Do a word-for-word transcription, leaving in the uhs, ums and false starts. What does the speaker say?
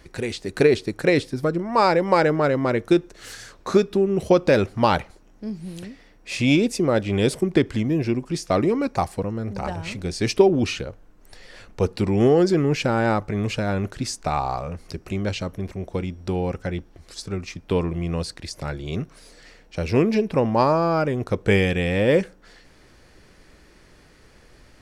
Crește, crește, crește, se face mare, mare, mare, mare, cât, cât un hotel mare. Uh-huh. Și îți imaginezi cum te plimbi în jurul cristalului, e o metaforă mentală. Da. Și găsești o ușă, pătrunzi în ușa aia, prin ușa aia în cristal, te plimbi așa printr-un coridor care e strălucitor, luminos, cristalin și ajungi într-o mare încăpere